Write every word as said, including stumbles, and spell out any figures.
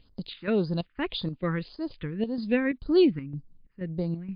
"It shows an affection for her sister that is very pleasing," said Bingley.